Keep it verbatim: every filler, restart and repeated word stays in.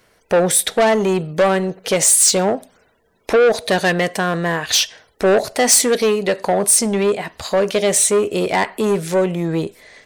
Pose-toi les bonnes questions pour te remettre en marche, pour t'assurer de continuer à progresser et à évoluer.